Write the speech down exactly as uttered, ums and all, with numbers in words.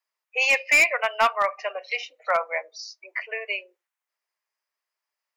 He appeared on a number of television programs, including